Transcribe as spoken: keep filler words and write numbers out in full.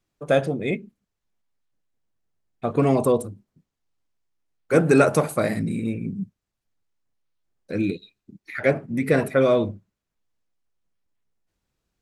بتاعتهم ايه؟ هكون مطاطا. بجد لا تحفة يعني. ال- الحاجات دي كانت حلوة قوي.